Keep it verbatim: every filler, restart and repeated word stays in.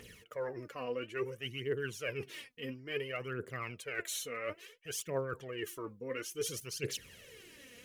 Carleton College over the years and in many other contexts, uh, historically for Buddhists. This is the sixth